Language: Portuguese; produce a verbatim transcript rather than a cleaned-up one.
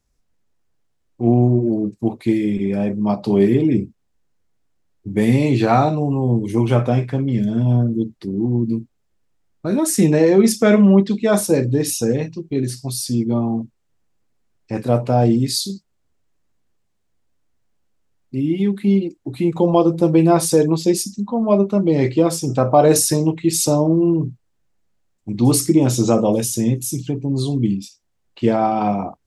O, porque aí matou ele, bem, já no, no- o jogo já tá encaminhando tudo. Mas assim, né? Eu espero muito que a série dê certo, que eles consigam retratar isso. E o que, o que incomoda também na série, não sei se te incomoda também, é que assim, tá parecendo que são duas crianças adolescentes enfrentando zumbis. Que a,